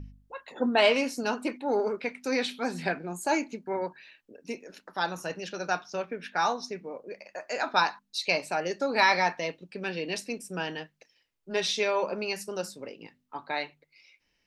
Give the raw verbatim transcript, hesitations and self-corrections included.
Ma que remédio, senão, tipo, o que é que tu ias fazer? Não sei, tipo, ti opá, não sei, tinhas que contratar pessoas para ir buscá-los, tipo, eh eh, opá, esquece, olha, eu estou gaga até, porque imagina, este fim de semana nasceu a minha segunda sobrinha, ok?